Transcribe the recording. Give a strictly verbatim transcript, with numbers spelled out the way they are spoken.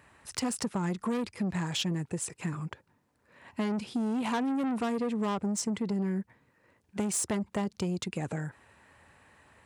testified great compassion at this account, and he, having invited Robinson to dinner, they spent that day together.